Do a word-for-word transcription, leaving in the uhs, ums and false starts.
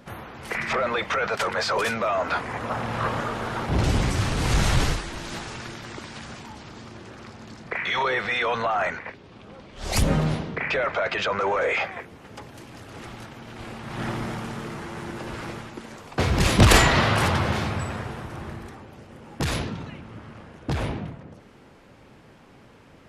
Friendly Predator missile inbound. U A V online. Care package on the way.